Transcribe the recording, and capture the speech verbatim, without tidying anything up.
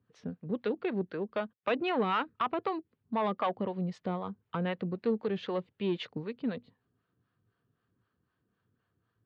Бутылка и бутылка. Подняла, а потом молока у коровы не стало. Она эту бутылку решила в печку выкинуть.